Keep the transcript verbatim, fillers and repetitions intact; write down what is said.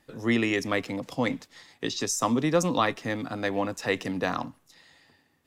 really is making a point. It's just somebody doesn't like him and they want to take him down.